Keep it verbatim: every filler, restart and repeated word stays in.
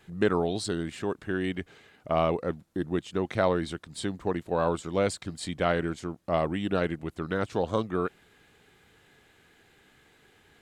minerals in a short period uh, in which no calories are consumed twenty-four hours or less can see dieters uh, reunited with their natural hunger